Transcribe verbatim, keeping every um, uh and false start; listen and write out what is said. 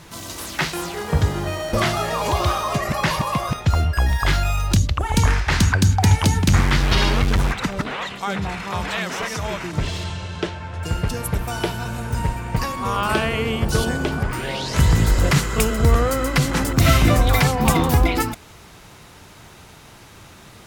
I don't set the world